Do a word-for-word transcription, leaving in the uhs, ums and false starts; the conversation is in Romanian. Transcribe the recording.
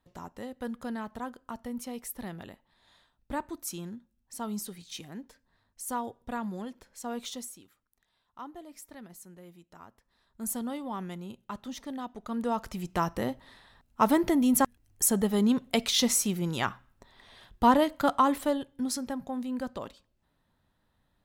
pentru că ne atrag atenția extremele. Prea puțin sau insuficient sau prea mult sau excesiv. Ambele extreme sunt de evitat, însă noi oamenii, atunci când ne apucăm de o activitate, avem tendința să devenim excesivi în ea. Pare că altfel nu suntem convingători.